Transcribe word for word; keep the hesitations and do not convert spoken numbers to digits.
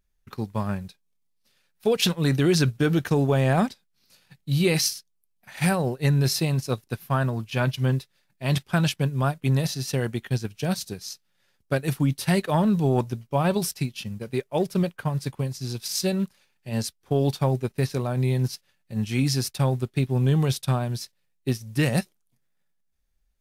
bind. Fortunately, there is a biblical way out. Yes, hell in the sense of the final judgment and punishment might be necessary because of justice. But if we take on board the Bible's teaching that the ultimate consequences of sin, as Paul told the Thessalonians and Jesus told the people numerous times, is death,